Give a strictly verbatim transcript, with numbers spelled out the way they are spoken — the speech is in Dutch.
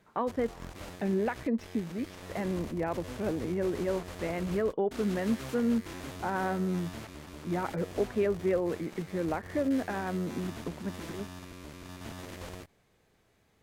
Altijd een lachend gezicht en ja, dat is wel heel, heel fijn. Heel open mensen. Um, ja, ook heel veel gelachen. Um, ook met de